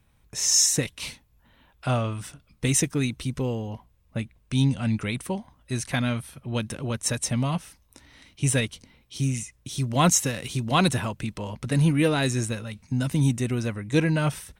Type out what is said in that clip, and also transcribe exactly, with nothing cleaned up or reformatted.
sick of basically people like being ungrateful is kind of what what sets him off. He's like he's he wants to he wanted to help people, but then he realizes that like nothing he did was ever good enough.